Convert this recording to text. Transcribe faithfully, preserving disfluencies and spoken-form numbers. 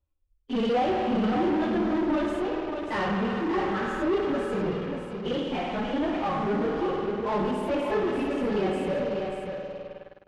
এয়াই কিমান উন্নত হৈ পৰিছে তাৰ বিষয়ে আচৰিত হৈছিল। এই ক্ষেত্ৰখনত অগ্ৰগতি অবিশ্বাস্য গতিত চলি আছে।